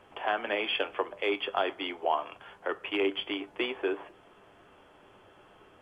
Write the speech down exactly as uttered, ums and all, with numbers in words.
contamination from H I V one. Her PhD thesis